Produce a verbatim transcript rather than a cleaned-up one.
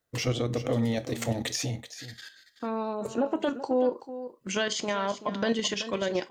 Proszę do dopełnienia tej funkcji. Na początku września odbędzie się szkolenie